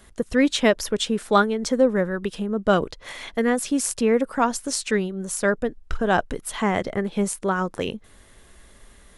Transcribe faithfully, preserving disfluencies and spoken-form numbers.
The three chips which he flung into the river became a boat, and as he steered across the stream, the serpent put up its head and hissed loudly.